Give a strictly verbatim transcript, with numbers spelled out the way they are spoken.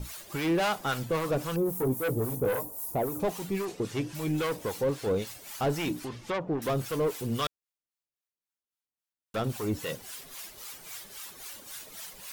ক্ৰীড়া আন্তঃগাঁথনিৰ সৈতে জড়িত চাৰিশ কোটিৰো অধিক মূল্যৰ প্ৰকল্পই আজি উত্তৰ পূৰ্বাঞ্চলৰ উন্নয়ন প্ৰদান কৰিছে।